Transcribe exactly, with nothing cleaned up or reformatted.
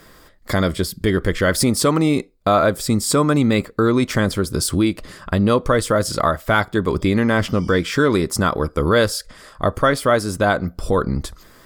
kind of just bigger picture. I've seen so many uh, I've seen so many make early transfers this week. I know price rises are a factor, but with the international break, surely it's not worth the risk. Are price rises that important?